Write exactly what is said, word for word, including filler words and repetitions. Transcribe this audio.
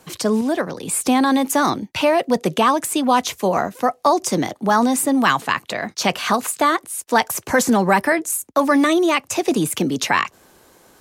to literally stand on its own. Pair it with the Galaxy Watch four for ultimate wellness and wow factor. Check health stats, flex personal records. Over ninety activities can be tracked.